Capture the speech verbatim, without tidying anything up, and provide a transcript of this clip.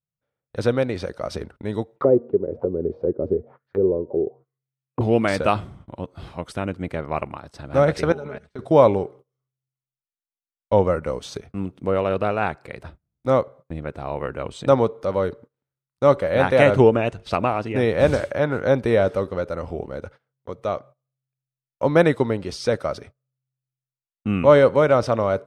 Ja se meni sekaisin. Niin kuin kaikki meistä meni sekaisin silloin, kun... Huumeita? Se... Onko tämä nyt mikä varma, että sä vähän... No eikö se vetänyt kuollut overdosea? Mm, voi olla jotain lääkkeitä. No... Mihin vetää overdosea. No mutta voi... No okei, okay, en tiedä... Lääkkeet, huumeet, sama asia. Niin, en, en, en tiedä, että onko vetänyt huumeita. Mutta on meni kumminkin sekaisin. Mm. Voi, voidaan sanoa, että